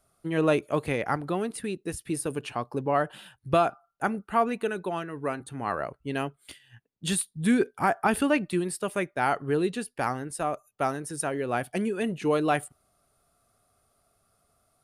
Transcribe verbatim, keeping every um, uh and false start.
and you're like, "Okay, I'm going to eat this piece of a chocolate bar, but I'm probably gonna go on a run tomorrow," you know? Just do I I feel like doing stuff like that really just balance out balances out your life, and you enjoy life